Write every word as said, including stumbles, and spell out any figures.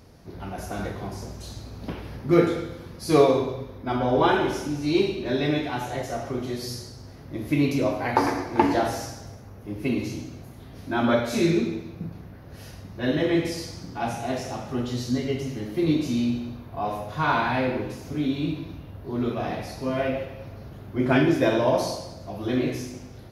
understand the concept. Good. So number one is easy. The limit as x approaches infinity of x is just infinity. Number two, the limit as x approaches negative infinity of pi with three all over x squared. We can use the laws of limits.